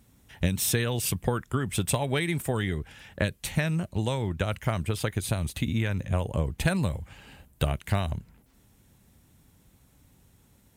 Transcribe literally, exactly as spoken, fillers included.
and sales support groups. It's all waiting for you at ten low dot com, just like it sounds, T E N L O, ten low dot com.